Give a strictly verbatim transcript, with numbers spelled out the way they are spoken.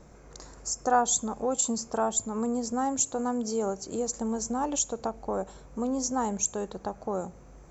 Страшно, очень страшно. Мы не знаем, что нам делать. Если мы знали, что такое, мы не знаем, что это такое.